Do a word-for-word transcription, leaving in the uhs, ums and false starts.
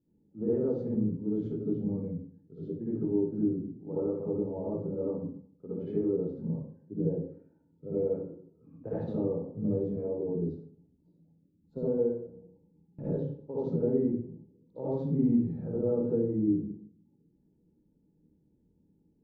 led us in worship this morning is applicable to what I've got in my heart and that I'm going to share with us tonight, today. So that's how amazing our Lord is. So as Pastor Barry asked me about a